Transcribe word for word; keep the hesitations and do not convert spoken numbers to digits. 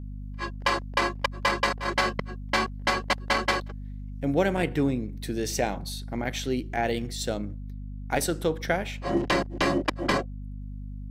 And what am I doing to the sounds? I'm actually adding some isotope trash.